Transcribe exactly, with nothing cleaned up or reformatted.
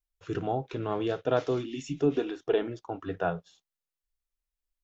afirmó que no había trato ilícito de los premios completados.